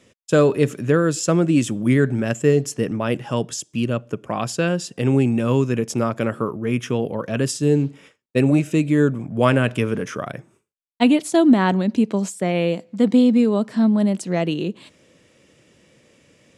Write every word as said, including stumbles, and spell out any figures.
So if there are some of these weird methods that might help speed up the process, and we know that it's not going to hurt Rachel or Edison, then we figured, why not give it a try? I get so mad when people say, the baby will come when it's ready.